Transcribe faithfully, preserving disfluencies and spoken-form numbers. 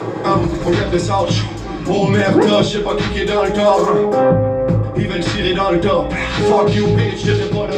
Regarde le sage, oh merde, je sais pas qui est dans le corps. Il va me tirer dans le dos. Fuck you bitch, j'étais pas là.